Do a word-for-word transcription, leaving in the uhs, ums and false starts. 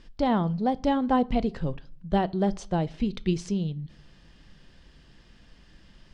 Down, let down thy petticoat, that lets thy feet be seen.